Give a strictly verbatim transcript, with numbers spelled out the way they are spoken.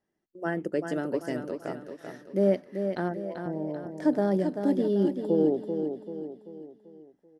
ごまんえんとかいちまんごせんとか。で、あの、ただやっぱりこう